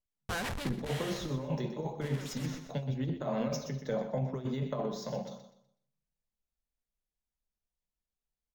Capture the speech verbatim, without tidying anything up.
Il propose souvent des cours collectifs conduits par un instructeur employé par le centre.